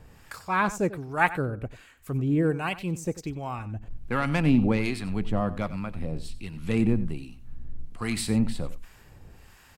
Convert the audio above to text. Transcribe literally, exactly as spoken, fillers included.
classic record from the year nineteen sixty-one. There are many ways in which our government has invaded the precincts of